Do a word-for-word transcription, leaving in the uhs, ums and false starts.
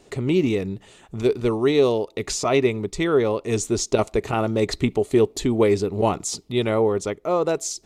comedian, the the real exciting material is the stuff that kind of makes people feel two ways at once, you know, where it's like, oh, that's